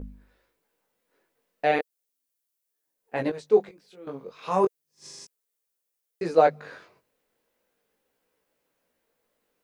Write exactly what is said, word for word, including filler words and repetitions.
And, and he was talking through how it's like